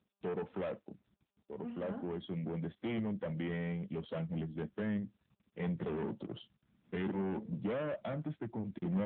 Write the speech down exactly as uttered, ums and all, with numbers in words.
Toro Flaco. Toro uh-huh. Flaco es un buen destino, también Los Ángeles de Fen, entre otros. Pero ya antes de continuar